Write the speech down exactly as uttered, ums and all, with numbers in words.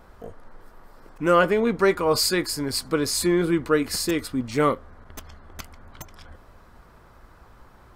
No, I think we break all six, and it's, but as soon as we break six, we jump.